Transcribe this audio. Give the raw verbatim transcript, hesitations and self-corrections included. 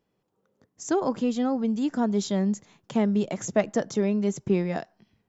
so occasional windy conditions can be expected during this period